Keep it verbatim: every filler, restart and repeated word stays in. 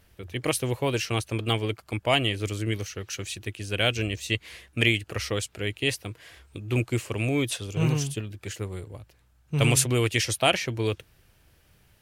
І просто виходить, що у нас там одна велика компанія, і зрозуміло, що якщо всі такі заряджені, всі мріють про щось, про якесь там, думки формуються, зрозуміло, mm-hmm. що ці люди пішли воювати. Mm-hmm. Там особливо ті, що старші були,